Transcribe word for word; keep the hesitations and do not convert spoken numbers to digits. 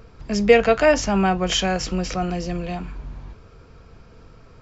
сбер какая самая большая смысла на земле